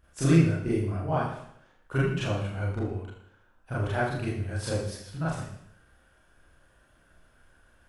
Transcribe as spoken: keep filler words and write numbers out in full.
Selina, being my wife, couldn't charge for her board and would have to give me her services for nothing.